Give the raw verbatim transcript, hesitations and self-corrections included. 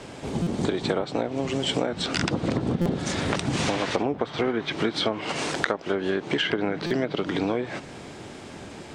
Третий раз, наверное, уже начинается. Вот, а мы построили теплицу капля ви ай пи шириной три метра, длиной